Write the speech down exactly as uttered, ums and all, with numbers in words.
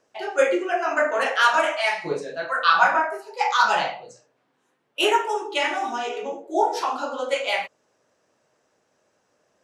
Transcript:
একটা particular number পরে আবার এক হয়ে যায়, তারপর আবার বাড়তে থাকে, আবার এক হয়ে যায়। এরকম কেন হয় এবং কোন সংখ্যাগুলোতে এক